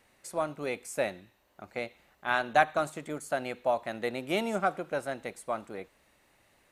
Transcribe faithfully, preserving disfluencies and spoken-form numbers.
x one to x n, okay, and that constitutes an epoch, and then again you have to present x one to x.